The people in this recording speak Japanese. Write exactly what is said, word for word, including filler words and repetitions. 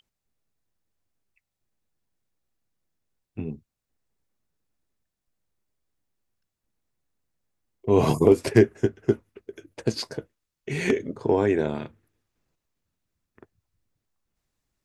うん。うわ、待って。確かに。怖いな。